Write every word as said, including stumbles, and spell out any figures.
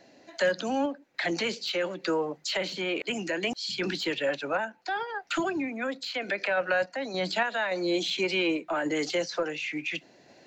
다도 간데 제우도 차시 링달링 심부지르와 다 총유유 쳔베가블라다 예차라니 시리 안데제 소르 슈주